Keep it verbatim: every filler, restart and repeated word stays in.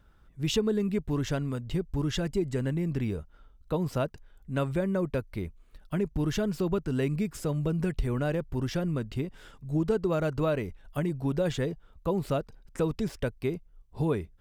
विषमलिंगी पुरुषांमध्ये पुरुषाचे जननेंद्रिय कंसात नव्याण्णऊ टक्के आणि पुरुषांसोबत लैंगिक संबंध ठेवणाऱ्या पुरुषांमध्ये गुदद्वाराद्वारे आणि गुदाशय कंसात चौतीस टक्के होय.